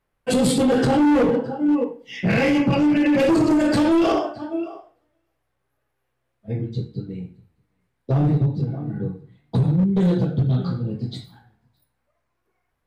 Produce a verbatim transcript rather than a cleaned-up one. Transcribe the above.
చూస్తున్న కళ్ళు రేయి పనులను వెతుకుతున్న కళ్ళు బైబిల్ చెప్తుంది. దావీదు భక్తుడు అన్నాడు, కొండల తట్టు నా కన్నులు ఎత్తుచున్నాను.